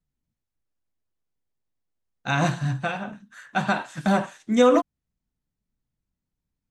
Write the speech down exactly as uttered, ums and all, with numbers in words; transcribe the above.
À, à, à, nhiều lúc